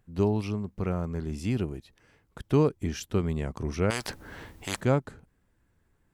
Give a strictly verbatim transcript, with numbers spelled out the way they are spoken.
должен проанализировать, кто и что меня окружает, и как